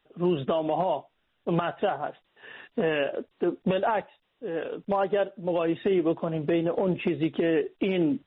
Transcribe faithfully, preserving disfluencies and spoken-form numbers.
روزنامه ها مطرح هست. بالعکس ما اگر مقایسه‌ای بکنیم بین اون چیزی که این